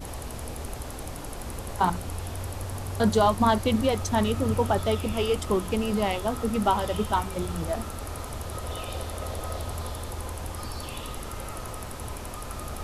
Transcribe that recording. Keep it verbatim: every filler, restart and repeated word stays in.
हाँ, और job market भी अच्छा नहीं, तो उनको पता है कि भाई ये छोड़ के नहीं जाएगा क्योंकि बाहर अभी काम मिल नहीं रहा है।